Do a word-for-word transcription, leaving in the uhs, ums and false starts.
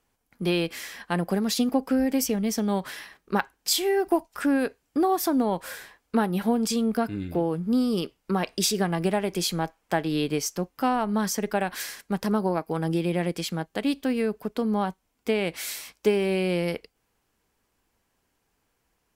で、あの、これも深刻ですよね。その、まあ、中国のその、まあ、日本人う学ん。校に、まあ、石が投げられてしまったりですとか、まあ、それから、まあ、卵がこう投げ入れられてしまったりということもあって、で、